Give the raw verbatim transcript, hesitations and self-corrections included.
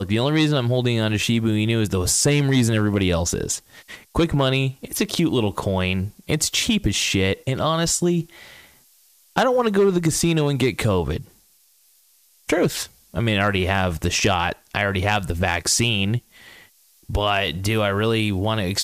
Like, the only reason I'm holding on to Shiba Inu is the same reason everybody else is. Quick money, it's a cute little coin, it's cheap as shit, and honestly, I don't want to go to the casino and get COVID. Truth. I mean, I already have the shot, I already have the vaccine, but do I really want to